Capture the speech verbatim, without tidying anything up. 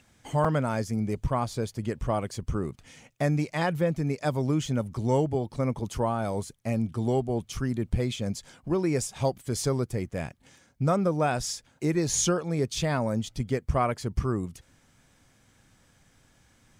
harmonizing the process to get products approved. And the advent and the evolution of global clinical trials and global treated patients really has helped facilitate that. Nonetheless, it is certainly a challenge to get products approved.